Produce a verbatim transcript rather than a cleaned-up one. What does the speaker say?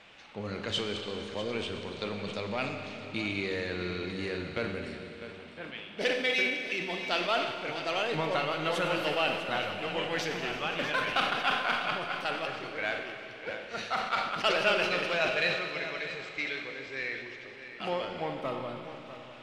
como en el caso de estos jugadores, el portero Montalbán y el, y el Permerín. Permerín y Montalbán, pero Montalbán es Montalbán, por, no por Montalbán, claro, no por Moisés. Montalbán y Montalbán. Dale, dale. No puede hacer eso con ese estilo y con ese gusto. Montalbán.